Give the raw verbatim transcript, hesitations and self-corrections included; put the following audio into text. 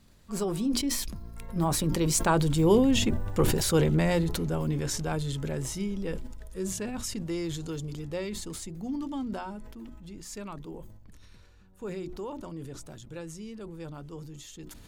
Os ouvintes, nosso entrevistado de hoje, professor emérito da Universidade de Brasília, exerce desde dois mil e dez seu segundo mandato de senador. Foi reitor da Universidade de Brasília, governador do Distrito